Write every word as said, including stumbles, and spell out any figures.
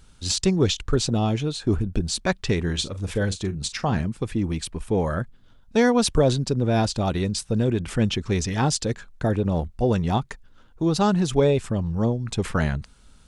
Distinguished personages who had been spectators of the fair student's triumph a few weeks before, there was present in the vast audience the noted French ecclesiastic, Cardinal Polignac, who was on his way from Rome to France.